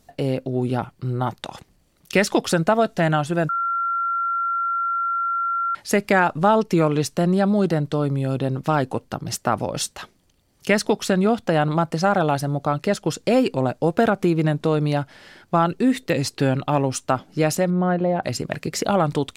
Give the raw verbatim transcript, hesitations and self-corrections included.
E U ja NATO. Keskuksen tavoitteena on syventää sekä valtiollisten ja muiden toimijoiden vaikuttamistavoista. Keskuksen johtajan Matti Saarelaisen mukaan keskus ei ole operatiivinen toimija, vaan yhteistyön alusta jäsenmaille ja esimerkiksi alan tutkijoille.